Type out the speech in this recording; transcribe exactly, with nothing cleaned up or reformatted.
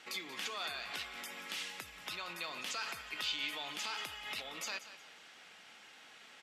九转娘娘仔，期望菜，旺菜。